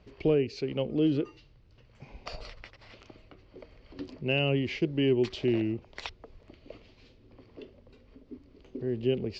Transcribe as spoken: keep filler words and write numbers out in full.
place so you don't lose it. Now you should be able to very gently